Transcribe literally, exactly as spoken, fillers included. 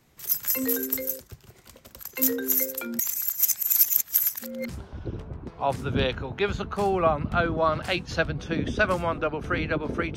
of the vehicle. Give us a call on oh one eight seven two, seven one three three three three